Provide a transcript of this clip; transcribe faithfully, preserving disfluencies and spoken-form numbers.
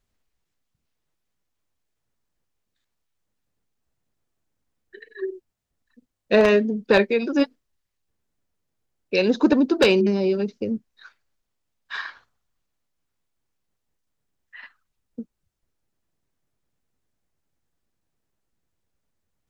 É, espero que ele não, seja- ele não escuta muito bem, né? Aí eu acho que.